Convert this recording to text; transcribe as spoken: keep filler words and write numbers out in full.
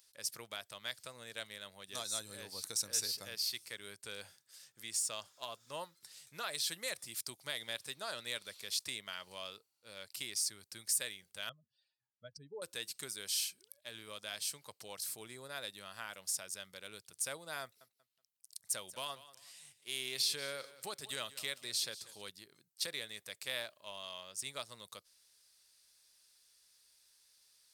ezt próbáltam megtanulni, remélem, hogy ez, nagyon jó ez, volt, köszönöm ez, szépen. Ez sikerült visszaadnom. Na, és hogy miért hívtuk meg? Mert egy nagyon érdekes témával készültünk szerintem, mert hogy volt egy közös előadásunk a portfóliónál, egy olyan háromszáz ember előtt a cé e u-nál, cé e u-ban, és volt egy olyan kérdésed, hogy cserélnétek-e az ingatlanokat